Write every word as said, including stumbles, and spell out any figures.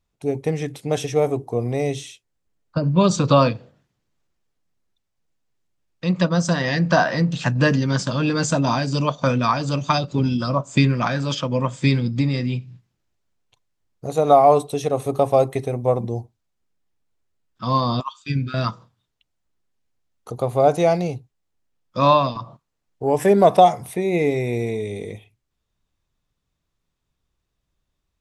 ت- تمشي تتمشى شوية في الكورنيش. طب بص طيب، انت مثلا يعني انت انت حدد لي مثلا، قول لي مثلا لو عايز اروح، لو عايز اروح اكل اروح فين، ولو عايز اشرب اروح فين، والدنيا دي. مثلا لو عاوز تشرب في كافيهات كتير برضو. اه اروح فين بقى؟ ككافيهات يعني. اه. هو في مطاعم، في